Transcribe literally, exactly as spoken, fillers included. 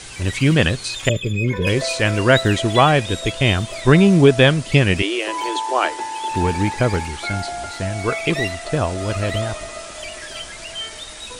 In a few minutes, Captain Rebus and the wreckers arrived at the camp, bringing with them Kennedy and his wife, who had recovered their senses and were able to tell what had happened.